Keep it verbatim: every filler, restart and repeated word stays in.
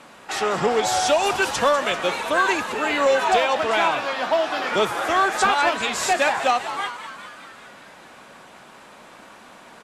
Who is so determined, the thirty-three-year-old Dale Brown. The third time he stepped up